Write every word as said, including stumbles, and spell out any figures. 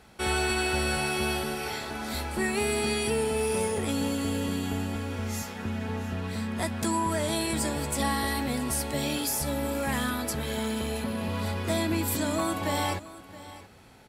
Release. Let the waves of time and space surround me. Let me float back.